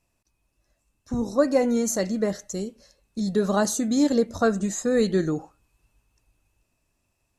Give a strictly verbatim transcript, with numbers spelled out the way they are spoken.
Pour regagner sa liberté, il devra subir l'épreuve du feu et de l'eau.